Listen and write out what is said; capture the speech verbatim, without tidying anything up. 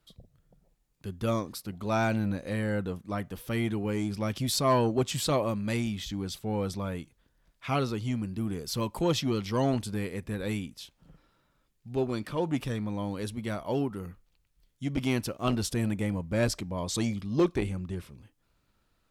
The dunks, the gliding in the air, the like the fadeaways. Like you saw, what you saw amazed you as far as like, how does a human do that? So of course you were drawn to that at that age. But when Kobe came along, as we got older, you began to understand the game of basketball. So you looked at him differently.